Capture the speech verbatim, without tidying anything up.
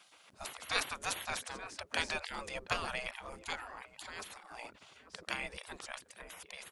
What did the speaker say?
The success of this system is dependent on the ability of the government constantly to pay the interest in species.